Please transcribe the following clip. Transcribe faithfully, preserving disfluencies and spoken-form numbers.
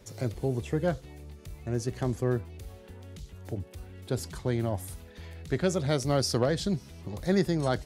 and pull the trigger, and as you come through, boom, just clean off. Because it has no serration or anything like